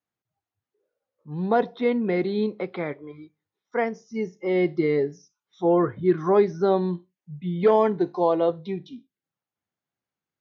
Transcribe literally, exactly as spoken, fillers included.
Merchant Marine Academy, Francis A. Days for heroism beyond the call of duty.